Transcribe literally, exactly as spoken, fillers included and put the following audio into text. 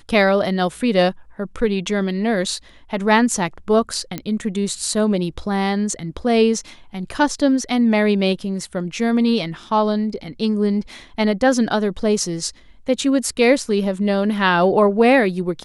Carol and Elfriede, her pretty German nurse, had ransacked books and introduced so many plans and plays and customs and merrymakings from Germany and Holland and England and a dozen other places that you would scarcely have known how or where you were